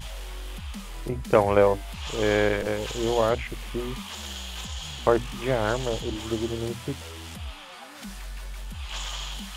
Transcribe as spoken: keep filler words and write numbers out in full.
Então, Léo, é, eu acho que parte de arma eles deveriam nem ter